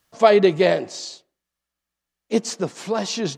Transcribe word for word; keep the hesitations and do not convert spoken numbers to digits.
fight against. It's the flesh's